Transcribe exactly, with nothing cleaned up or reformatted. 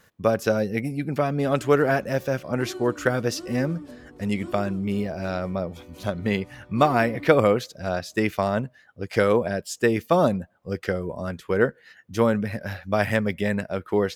But uh, you can find me on Twitter at ff underscore Travis M, and you can find me, uh, my, not me, my co-host, uh, Stefan Leco at Stefan Leco on Twitter, joined by him again, of course,